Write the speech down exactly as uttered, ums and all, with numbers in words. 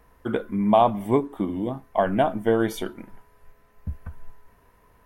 The word "Mabvuku" are not very certain.